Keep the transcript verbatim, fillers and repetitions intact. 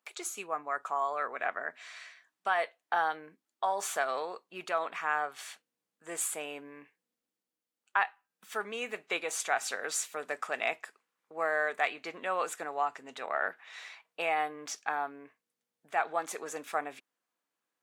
could just see one more call or whatever. But um, also, you don't have the same... I, for me, the biggest stressors for the clinic were that you didn't know what was going to walk in the door, and um, that once it was in front of you,